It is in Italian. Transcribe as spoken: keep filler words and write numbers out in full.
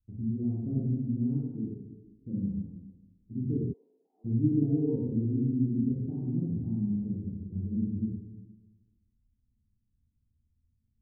lampadina e insomma, ripeto, auguri a loro per l'Halloween di quest'anno che fanno appunto questa bellissima